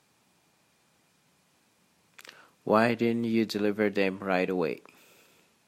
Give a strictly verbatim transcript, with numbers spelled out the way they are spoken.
Why didn't you deliver them right away?